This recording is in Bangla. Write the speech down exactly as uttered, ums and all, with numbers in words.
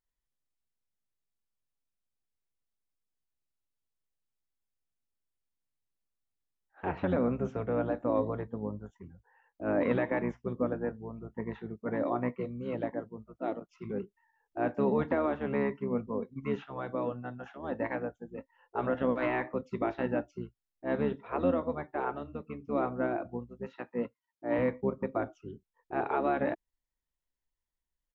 আসলে বন্ধু ছোটবেলায় তো অগণিত বন্ধু ছিল। আহ, এলাকার স্কুল কলেজের বন্ধু থেকে শুরু করে অনেক এমনি এলাকার বন্ধু তো আরো ছিলই। আহ, তো ওইটাও আসলে কি বলবো, ঈদের সময় বা অন্যান্য সময় দেখা যাচ্ছে যে আমরা সবাই এক হচ্ছি, বাসায় যাচ্ছি। আহ, বেশ ভালো রকম একটা আনন্দ কিন্তু আমরা বন্ধুদের সাথে আহ, করতে পারছি। আহ, আবার